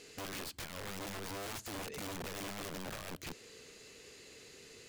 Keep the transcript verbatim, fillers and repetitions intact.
on his power, and there was nothing that anybody other than God could